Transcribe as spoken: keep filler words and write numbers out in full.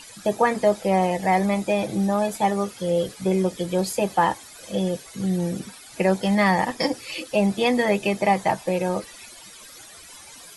Te cuento que realmente no es algo que de lo que yo sepa, eh, mm, creo que nada. Entiendo de qué trata, pero